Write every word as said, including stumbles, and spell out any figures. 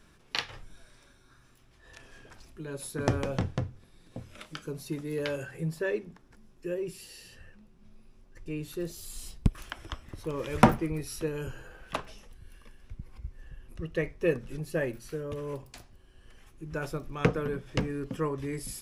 Plus uh, you can see the uh, inside, guys, the cases. So everything is uh, protected inside, so it doesn't matter if you throw this